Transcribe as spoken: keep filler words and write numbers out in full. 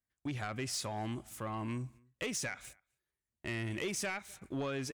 we have a psalm from Asaph. And Asaph was